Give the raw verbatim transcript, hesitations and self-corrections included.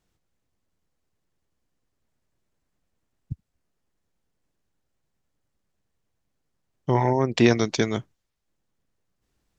Oh, entiendo, entiendo.